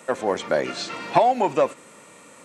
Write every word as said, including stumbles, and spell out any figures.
Air Force Base, home of the